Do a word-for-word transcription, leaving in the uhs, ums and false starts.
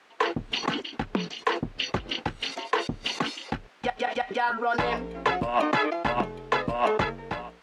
Yeah, yeah, yeah, yeah, running.